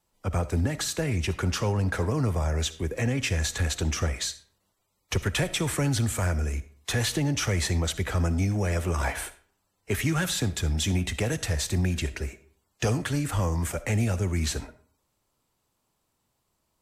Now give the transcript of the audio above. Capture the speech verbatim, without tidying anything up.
about the next stage of controlling coronavirus with N H S Test and Trace. To protect your friends and family, testing and tracing must become a new way of life. If you have symptoms, you need to get a test immediately. Don't leave home for any other reason.